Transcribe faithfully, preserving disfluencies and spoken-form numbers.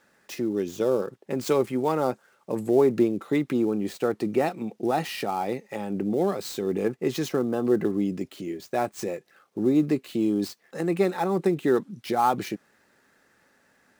too reserved. And so if you want to avoid being creepy when you start to get less shy and more assertive, is just remember to read the cues. That's it. Read the cues. And again, I don't think your job should